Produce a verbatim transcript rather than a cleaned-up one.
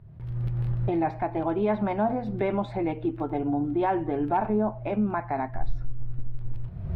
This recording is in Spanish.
En las categorías menores vemos el equipo del Mundial del Barrio en Macaracas.